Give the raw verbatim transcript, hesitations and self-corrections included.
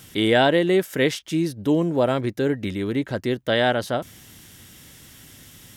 Arla fresh चीज दोन वरां भितर डिलिव्हरी खातीर तयार आसा ?